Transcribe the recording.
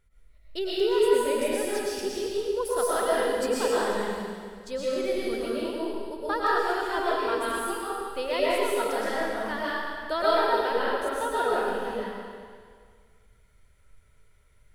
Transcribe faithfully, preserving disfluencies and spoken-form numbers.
India ସିମେଣ୍ଟସର ଚିଠିଟି ମୁଁ ସତରେ ବୁଝିପାରୁନାହିଁ, ଯେଉଁଥିରେ ଧୋନିଙ୍କୁ ଉପାଧ୍ୟକ୍ଷ ଭାବେ ମାସିକ ତେୟାଳିଶ ହଜାର ଟଙ୍କା ଦରମା ଦେବାର ପ୍ରସ୍ତାବ ରହିଥିଲା।